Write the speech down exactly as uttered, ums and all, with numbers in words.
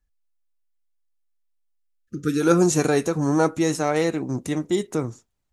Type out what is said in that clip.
Pues yo lo dejo encerradito como una pieza, a ver, un tiempito.